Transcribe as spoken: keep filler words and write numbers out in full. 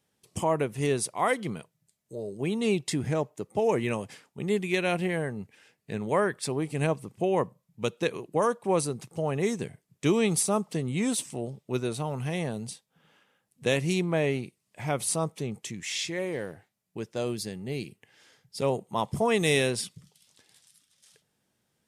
part of his argument. Well, we need to help the poor. You know, we need to get out here and, and work so we can help the poor. But the, work wasn't the point either. Doing something useful with his own hands that he may have something to share with those in need. So my point is,